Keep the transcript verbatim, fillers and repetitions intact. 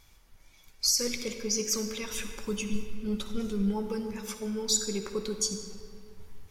Seuls quelques exemplaires furent produits, montrant de moins bonnes performances que les prototypes.